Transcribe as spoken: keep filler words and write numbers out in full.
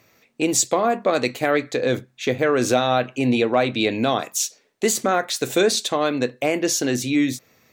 Inspired by the character of Scheherazade in the Arabian Nights, this marks the first time that Anderson has used